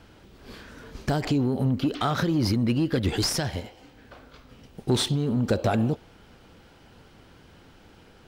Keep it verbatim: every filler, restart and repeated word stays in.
ताकि वो उनकी आखिरी ज़िंदगी का जो हिस्सा है उसमें उनका ताल्लुक़